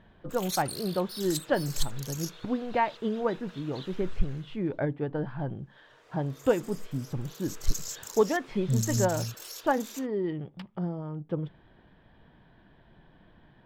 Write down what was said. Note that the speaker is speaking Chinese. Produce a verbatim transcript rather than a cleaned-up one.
这种反应都是正常的，你不应该因为自己有这些情绪而觉得很很对不起什么事情。我觉得其实这个算是嗯、呃、怎么